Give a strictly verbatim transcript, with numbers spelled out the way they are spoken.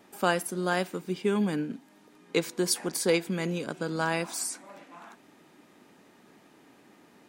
sacrifice the life of a human if this would save many other lives.